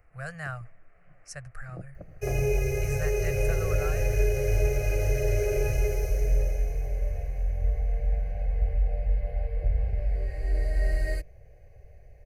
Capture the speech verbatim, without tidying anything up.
Well now, said the Prowler, is that dead fellow alive?